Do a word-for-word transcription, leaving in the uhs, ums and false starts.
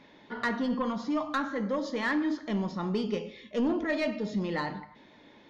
a quien conoció hace doce años en Mozambique, en un proyecto similar.